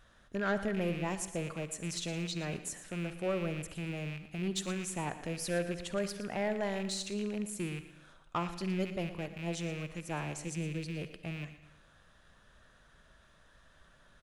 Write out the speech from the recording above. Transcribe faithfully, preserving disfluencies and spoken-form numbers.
Then Arthur made vast banquets, and strange knights from the four winds came in, and each one sat there served with choice from air, land, stream, and sea, often mid-banquet, measuring with his eyes his neighbour's make and might.